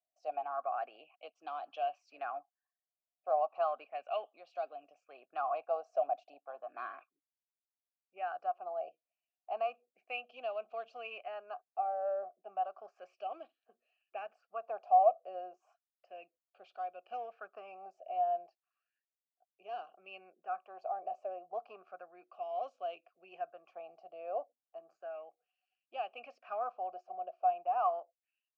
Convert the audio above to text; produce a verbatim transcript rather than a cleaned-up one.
in our body. It's not just, you know, throw a pill because, oh, you're struggling to sleep. No, it goes so much deeper than that. Yeah, definitely. And I think, you know, unfortunately in our, the medical system, that's what they're taught is to prescribe a pill for things. And yeah, I mean, doctors aren't necessarily looking for the root cause like we have been trained to do. And so, yeah, I think it's powerful to someone to find out,